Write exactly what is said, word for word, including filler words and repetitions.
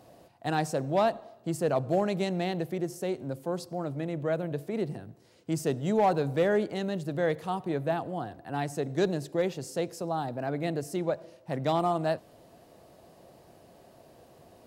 And I said, what? He said, a born-again man defeated Satan, the firstborn of many brethren defeated him. He said, you are the very image, the very copy of that one. And I said, goodness gracious sakes alive. And I began to see what had gone on in that